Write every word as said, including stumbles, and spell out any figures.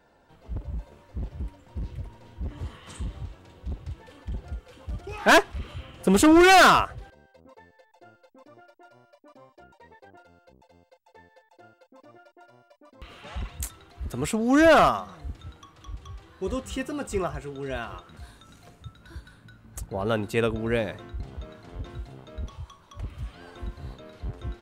哎，怎么是误认啊？怎么是误认啊？我都贴这么近了，还是误认啊？完了，你接了个误认。